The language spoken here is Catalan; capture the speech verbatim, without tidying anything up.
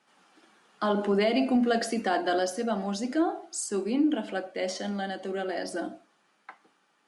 El poder i complexitat de la seva música sovint reflecteixen la naturalesa.